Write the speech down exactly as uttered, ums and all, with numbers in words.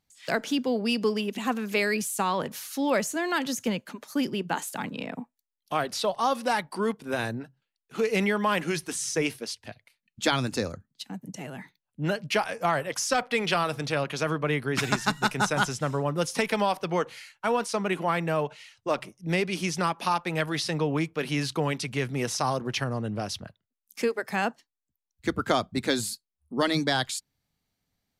are people we believe have a very solid floor. So they're not just going to completely bust on you. All right. So of that group then, who, in your mind, who's the safest pick? Jonathan Taylor. Jonathan Taylor. No, jo- all right. Accepting Jonathan Taylor, because everybody agrees that he's the consensus number one. Let's take him off the board. I want somebody who I know, look, maybe he's not popping every single week, but he's going to give me a solid return on investment. Cooper Kupp. Cooper Kupp, because running backs